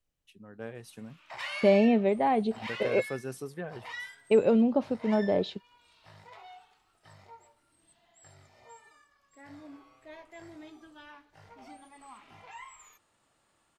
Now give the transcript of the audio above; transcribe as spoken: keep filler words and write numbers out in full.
Nordeste, né? Tem, é verdade. Eu quero eu, fazer essas viagens. Eu, eu nunca fui pro Nordeste.